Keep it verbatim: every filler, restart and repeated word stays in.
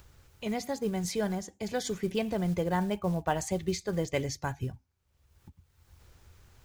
En estas dimensiones es lo suficientemente grande como para ser visto desde el espacio.